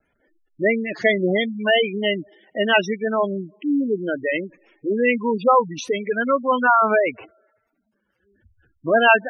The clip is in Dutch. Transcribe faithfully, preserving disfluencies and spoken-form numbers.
Neem geen hemd mee. Neem. En als ik er dan natuurlijk naar denk, dan denk ik, hoezo, die stinken dan ook wel na een week. Maar